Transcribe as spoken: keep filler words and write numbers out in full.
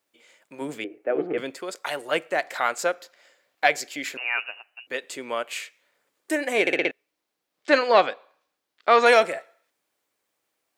movie that was mm-hmm. given to us. I like that concept. Execution a bit too much. Didn't hate it. Didn't love it. I was like, okay.